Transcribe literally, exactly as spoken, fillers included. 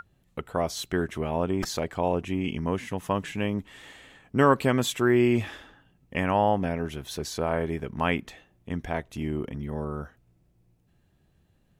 across spirituality, psychology, emotional functioning, neurochemistry, and all matters of society that might impact you and your